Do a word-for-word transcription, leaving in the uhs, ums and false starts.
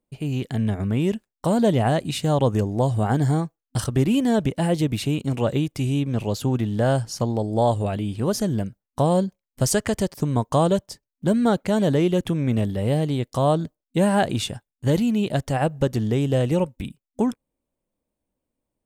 أن عمير قال لعائشة رضي الله عنها: أخبرينا بأعجب شيء رأيته من رسول الله صلى الله عليه وسلم. قال: فسكتت ثم قالت: لما كان ليلة من الليالي قال: يا عائشة ذريني أتعبد الليلة لربي. قلت: